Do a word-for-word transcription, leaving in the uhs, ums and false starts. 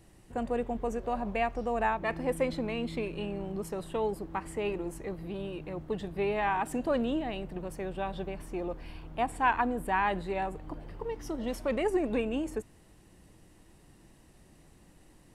Cantor e compositor Beto Dourado. Beto, recentemente, em um dos seus shows, o Parceiros, eu vi, eu pude ver a, a sintonia entre você e o Jorge Versilo. Essa amizade, a, como, como é que surgiu isso? Foi desde o início?